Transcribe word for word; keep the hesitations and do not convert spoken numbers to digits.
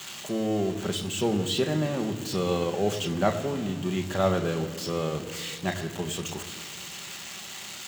Ако пресносолно сирене от овче мляко или дори краве да е от някъде по-височко